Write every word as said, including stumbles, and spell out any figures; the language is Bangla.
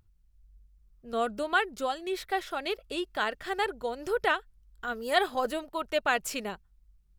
নর্দমার জল নিষ্কাশনের এই কারখানার গন্ধটা আমি আর হজম করতে পারছি না।